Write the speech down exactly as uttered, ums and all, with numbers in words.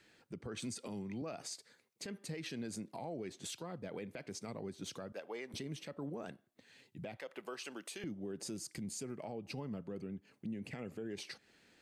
the person's own lust. Temptation isn't always described that way. In fact, it's not always described that way in James chapter one. You back up to verse number two, where it says, consider it all joy, my brethren, when you encounter various trials.